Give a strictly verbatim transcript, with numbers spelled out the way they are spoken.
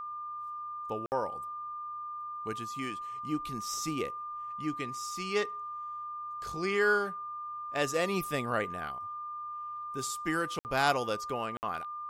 the world, which is huge. You can see it. You can see it clear as anything right now. The spiritual battle that's going on.